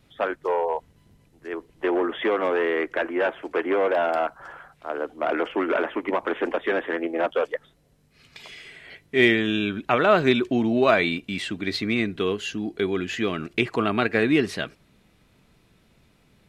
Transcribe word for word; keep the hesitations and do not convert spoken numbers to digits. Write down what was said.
salto de, de evolución o de calidad superior a, a, la, a, los, a las últimas presentaciones en eliminatorias. El, hablabas del Uruguay y su crecimiento, su evolución. ¿Es con la marca de Bielsa?